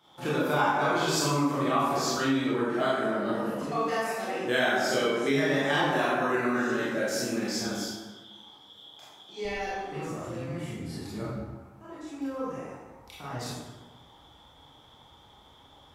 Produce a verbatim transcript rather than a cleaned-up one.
To the fact, that was just someone from the office screaming the word cut, remember? Oh, that's funny. Yeah, so we had to add that word in order to make that scene make sense. Yeah, that makes sense. How did you know that? I